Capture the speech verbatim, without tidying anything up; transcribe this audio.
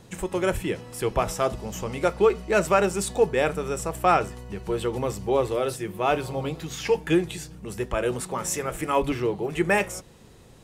de fotografia, seu passado com sua amiga Chloe e as várias descobertas dessa fase. Depois de algumas boas horas e vários momentos chocantes, nos deparamos com a cena final do jogo, onde Max